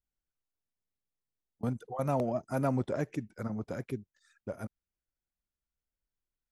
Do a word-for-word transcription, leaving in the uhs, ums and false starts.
وانت وانا وانا متاكد، انا متاكد. لا،